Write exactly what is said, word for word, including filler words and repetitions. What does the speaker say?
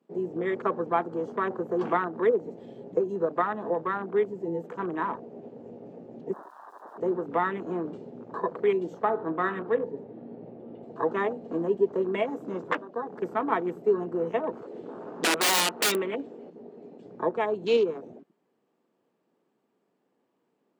These married couples about to get strife because they burn bridges. They either burning or burn bridges, and it's coming out. It's, they was burning and creating strife and burning bridges. Okay? And they get their mass snatched because somebody is still in good health. The feminine. Okay? Yeah.